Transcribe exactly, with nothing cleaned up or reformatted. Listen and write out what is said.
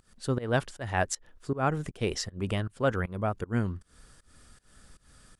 So they left the hats, flew out of the case, and began fluttering about the room.